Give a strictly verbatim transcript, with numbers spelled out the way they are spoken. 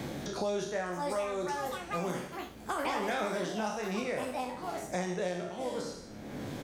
Closed down Closed road. Down road. And we're, oh, no, there's nothing here. And then all of a sudden, and then all of a sudden